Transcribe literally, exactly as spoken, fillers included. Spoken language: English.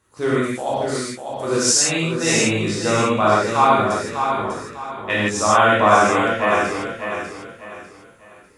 Clearly false. For the same thing is done by the cognitive and desired by the